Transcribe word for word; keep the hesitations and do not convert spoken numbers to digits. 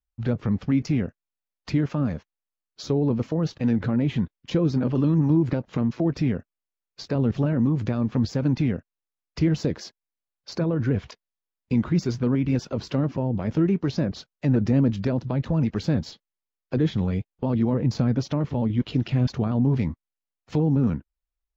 Up from three tier. Tier five. Soul of the Forest and Incarnation, Chosen of Elune moved up from four tier. Stellar Flare moved down from seven tier. Tier six. Stellar Drift. Increases the radius of starfall by thirty percent, and the damage dealt by twenty percent. Additionally, while you are inside the starfall you can cast while moving. Full Moon.